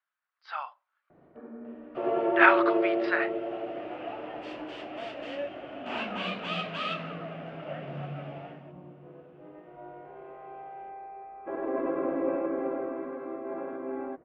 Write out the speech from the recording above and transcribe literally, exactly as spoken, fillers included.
Co? Daleko více.